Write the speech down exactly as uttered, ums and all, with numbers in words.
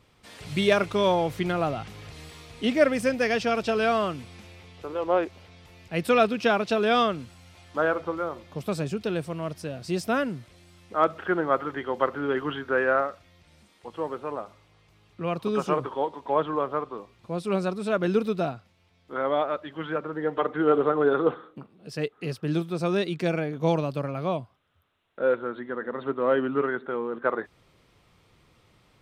biharko finala da. Iker Vicente, gaixo, arratsaldeon. Arratsaldeon, bai. Aitzola Atutxa, arratsaldeon. Bai, arratsaldeon. Kosta zaizu telefono hartzea, ziestan? Atgenengo Atletiko partidua ikusita ja, otzoa bezala. Lo hartu duzu? Kobazuluan sartu. Kobazuluan sartu zera, beldurtuta? Ba, ikusi Atletiken partidua esango jazu. Ez, beldurtuta zaude, Iker gogor datorrelako? Ez, ez, Ikerrek errespetu bai, bildurrek ez tegu elkarri.